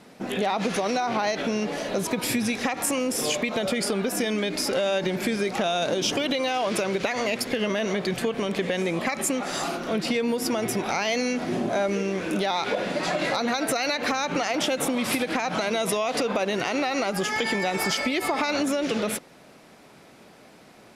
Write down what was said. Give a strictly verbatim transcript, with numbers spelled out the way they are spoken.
Ja, Besonderheiten. Also es gibt Physik Hudsons, spielt natürlich so ein bisschen mit äh, dem Physiker äh, Schrödinger und seinem Gedankenexperiment mit den toten und lebendigen Katzen. Und hier muss man zum einen ähm, ja, anhand seiner Karten einschätzen, wie viele Karten einer Sorte bei den anderen, also sprich im ganzen Spiel vorhanden sind. Und das